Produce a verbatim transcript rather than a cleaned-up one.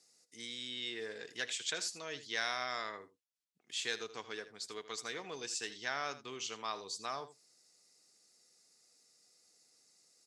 І, якщо чесно, я ще до того, як ми з тобою познайомилися, я дуже мало знав